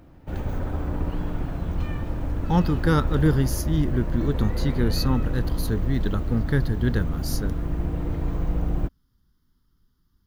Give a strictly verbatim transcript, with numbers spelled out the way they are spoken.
En tout cas, le récit le plus authentique semble être celui de la conquête de Damas.